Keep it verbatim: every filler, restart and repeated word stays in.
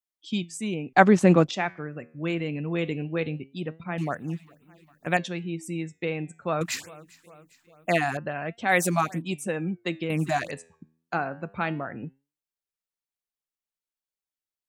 keep seeing. Every single chapter is like waiting and waiting and waiting to eat a pine marten. Eventually he sees Bane's cloak and uh, carries him off and eats him, thinking that it's uh, the pine marten.